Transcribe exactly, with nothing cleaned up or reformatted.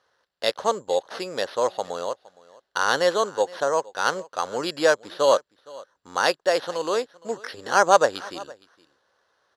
এখন বক্সিং মেচৰ সময়ত আন এজন বক্সাৰৰ কাণ কামুৰি দিয়াৰ পিছত মাইক টাইছনলৈ মোৰ ঘৃণাৰ ভাৱ আহিছিল।